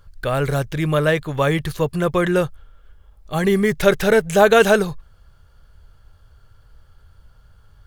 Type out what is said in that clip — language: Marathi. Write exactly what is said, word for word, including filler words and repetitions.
काल रात्री मला एक वाईट स्वप्न पडलं आणि मी थरथरत जागा झालो.